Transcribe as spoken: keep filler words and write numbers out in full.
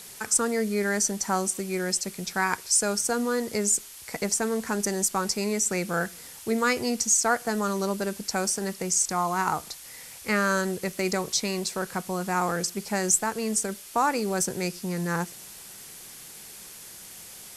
acts on your uterus and tells the uterus to contract. So if someone is, if someone comes in in spontaneous labor, we might need to start them on a little bit of Pitocin if they stall out and if they don't change for a couple of hours, because that means their body wasn't making enough